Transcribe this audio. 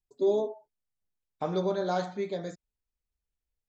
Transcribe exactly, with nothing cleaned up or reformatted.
तो हम लोगों ने लास्ट वीक एमएससी